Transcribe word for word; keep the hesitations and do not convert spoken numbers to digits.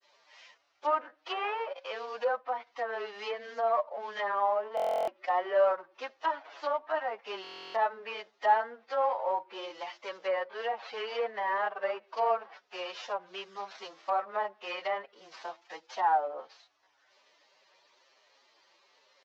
¿Por qué Europa estaba viviendo una ola de calor? ¿Qué pasó para que cambie tanto o que las temperaturas lleguen a récords que ellos mismos informan que eran insospechados?